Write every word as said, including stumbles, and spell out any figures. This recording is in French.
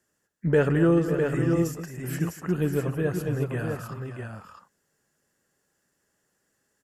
Berlioz et Liszt furent plus réservés à son égard.